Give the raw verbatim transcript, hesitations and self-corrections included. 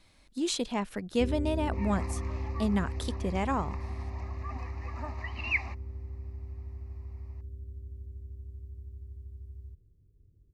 You should have forgiven it at once and not kicked it at all.